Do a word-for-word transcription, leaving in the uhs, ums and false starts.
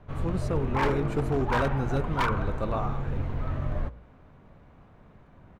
فرصة واللي هو ايه نشوفوا بلدنا ذاتنا ولا طلع حلو.